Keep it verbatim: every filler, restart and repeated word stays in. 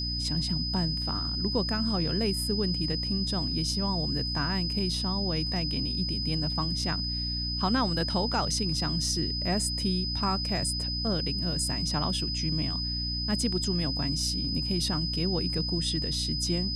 想想办法。如果刚好有类似问题的听众，也希望我们的答案可以稍微带给你一点点的方向。好，那我们的投稿信箱是 s t podcast 二零二三 小老鼠 gmail。那记不住没有关系，你可以上给我一个故事的时间